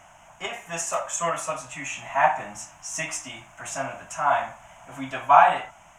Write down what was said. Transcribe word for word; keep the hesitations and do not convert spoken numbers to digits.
if this sort of substitution happens sixty percent of the time, if we divide it